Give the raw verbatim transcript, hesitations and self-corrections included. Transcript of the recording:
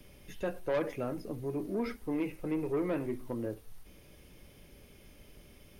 Stadt Deutschlands und wurde ursprünglich von den Römern gegründet.